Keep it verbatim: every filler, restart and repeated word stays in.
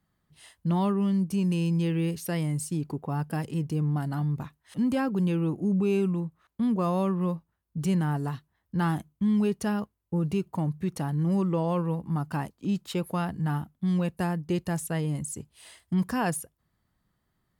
n'ọrụ ndị na-enyere sayensị ikuku aka ịdị mma na mba, ndị a gụnyere ụgbọelu, ngwaọrụ dị n'ala, na nnweta ụdị kọmputa na ụlọ ọrụ maka ichekwa na nnweta data sayensị. Nke a